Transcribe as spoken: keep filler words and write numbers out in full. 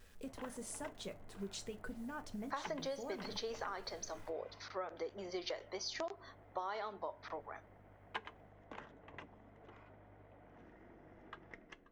It was a subject which they could not mention. Passengers may purchase items on board from the EasyJet Bistro Buy on Board program.